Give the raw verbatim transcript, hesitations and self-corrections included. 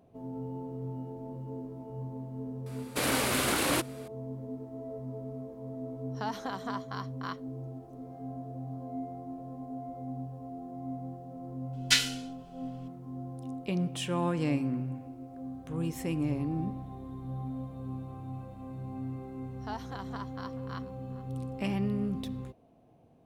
Ha ha ha ha ha. Enjoying breathing in and